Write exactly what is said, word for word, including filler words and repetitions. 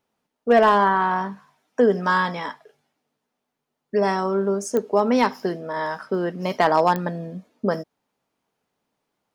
เวลาตื่นมาเนี่ย แล้วรู้สึกว่าไม่อยากตื่นมา คือในแต่ละวันมันเหมือน